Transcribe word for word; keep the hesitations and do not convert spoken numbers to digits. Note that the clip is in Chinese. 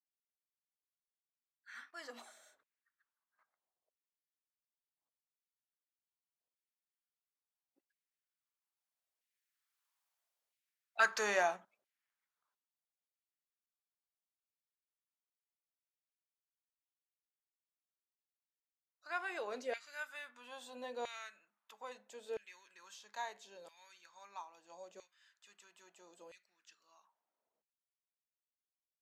啊？为什么？啊，对呀。喝咖啡有问题啊！喝咖啡不就是那个会就是流流失钙质，然后以后老了之后就就就就就容易骨折。